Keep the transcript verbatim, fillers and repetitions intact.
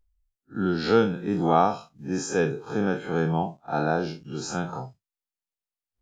Le jeune Édouard décède prématurément à l'âge de cinq ans.